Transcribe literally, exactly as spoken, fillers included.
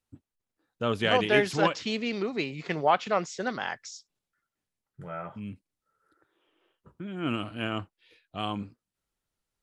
That was the no, idea. There's it's a what... T V movie. You can watch it on Cinemax. Wow. Hmm. I don't know. Yeah. Um,